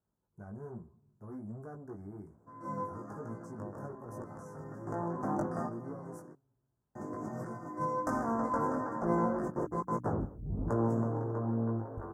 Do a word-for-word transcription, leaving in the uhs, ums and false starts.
나는 너희 인간들이 결코 믿지 못할 것을 봤어.